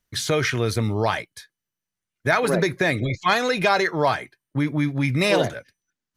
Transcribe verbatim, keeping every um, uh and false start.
socialism right. That was Correct. the big thing. We finally got it right. We we we nailed Correct. it.